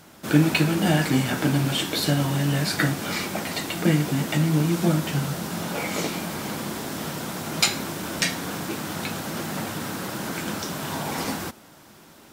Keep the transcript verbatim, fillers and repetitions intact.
Been killing nightly, happen to much percent away, let's go. I can take you, baby, anywhere you want to.